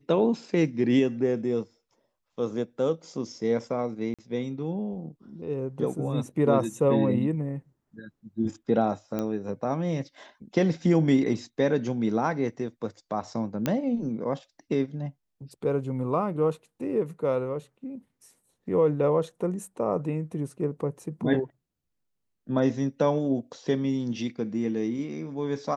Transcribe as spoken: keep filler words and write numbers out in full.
Então o segredo, né, Deus, fazer tanto sucesso, às vezes vem do, É, de dessas alguma coisa inspiração aí, diferente, né? de inspiração, exatamente. Aquele filme Espera de um Milagre, ele teve participação também? Eu acho que teve, né? Espera de um milagre? Eu acho que teve, cara. Eu acho que, se olhar, eu acho que tá listado entre os que ele Mas, participou. mas então o que você me indica dele aí, eu vou ver se